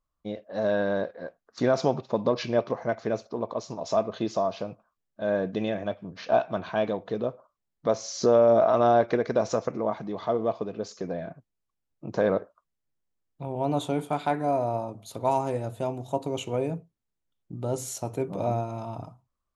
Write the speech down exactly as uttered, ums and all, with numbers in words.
آه، في ناس ما بتفضلش ان هي تروح هناك، في ناس بتقول لك اصلا الاسعار رخيصه عشان آه، الدنيا هناك مش امن حاجه وكده. بس آه، انا كده كده هسافر لوحدي وحابب اخد الريسك ده يعني. انت ايه رايك؟ هو انا شايفها حاجة بصراحة هي فيها مخاطرة شوية، بس هتبقى